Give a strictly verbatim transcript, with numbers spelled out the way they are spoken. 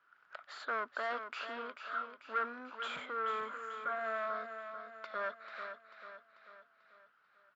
So Betty went to Fred